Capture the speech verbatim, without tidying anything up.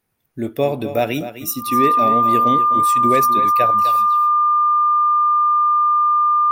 Le port de Bari est situé à environ au sud-ouest de Cardiff.